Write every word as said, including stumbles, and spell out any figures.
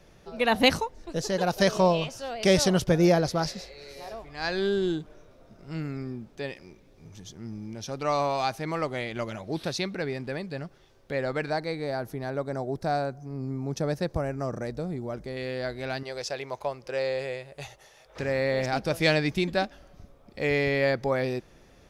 ¿Gracejo? Ese gracejo eso, eso. que se nos pedía en las bases. Claro. Al final, mmm, te, nosotros hacemos lo que, lo que nos gusta siempre, evidentemente, ¿no? Pero es verdad que, que al final lo que nos gusta muchas veces es ponernos retos, igual que aquel año que salimos con tres, tres actuaciones distintas, eh, pues